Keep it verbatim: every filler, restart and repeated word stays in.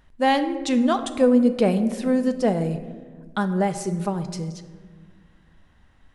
Then do not go in again through the day, unless invited.